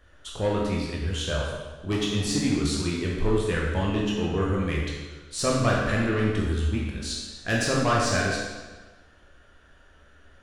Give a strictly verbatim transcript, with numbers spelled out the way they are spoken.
qualities in herself, which insidiously impose their bondage over her mate, some by pandering to his weakness, and some by satisfying